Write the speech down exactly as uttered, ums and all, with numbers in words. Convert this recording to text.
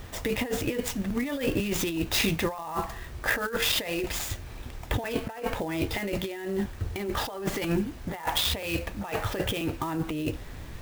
because it's really easy to draw curved shapes point by point, and again enclosing that shape by clicking on the